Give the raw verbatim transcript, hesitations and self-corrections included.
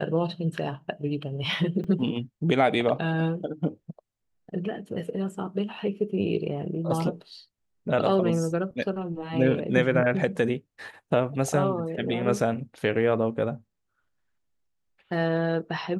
أربعة وعشرين ساعة تقريبا يعني. م-م. بيلعب ايه بقى؟ آه، لا دي أسئلة صعبة، بيلعب حاجات كتير يعني، ما اصلا أعرفش. لا لا اه يعني ما خلاص، جربتش ن- ألعب معاه ن- نبعد عن يعني. الحتة دي. طب مثلا اه بتحبي ايه يعني مثلا في الرياضة وكده؟ أه بحب